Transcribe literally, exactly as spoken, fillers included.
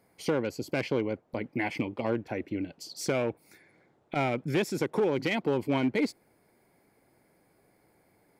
service, especially with like National Guard type units. So uh, this is a cool example of one based